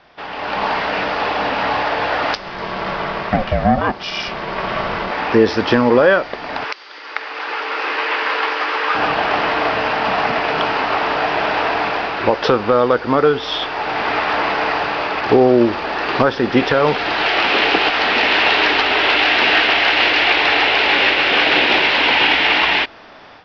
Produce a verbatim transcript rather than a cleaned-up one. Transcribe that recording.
Thank you very much. There's the general layout. Lots of uh, locomotives, all nicely detailed.